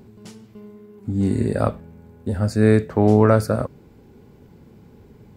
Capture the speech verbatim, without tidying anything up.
ये आप यहाँ से थोड़ा सा